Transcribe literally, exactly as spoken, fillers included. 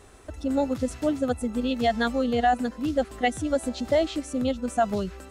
Могут использоваться деревья одного или разных видов, красиво сочетающихся между собой.